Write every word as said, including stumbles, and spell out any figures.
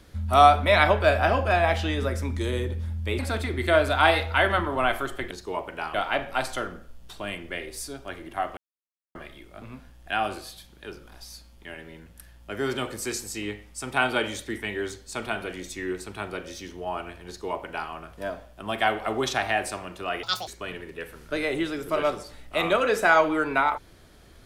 Uh, man, I hope that I hope that actually is like some good bass. I think so too, because I I remember when I first picked this go up and down. I I started playing bass like a guitar player at U, mm-hmm. and I was just it was a mess. You know what I mean? Like there was no consistency. Sometimes I'd use three fingers. Sometimes I'd use two. Sometimes I'd just use one and just go up and down. Yeah. And like I I wish I had someone to like explain to me the difference. But yeah, here's like the fun about this. And um, notice how we were not.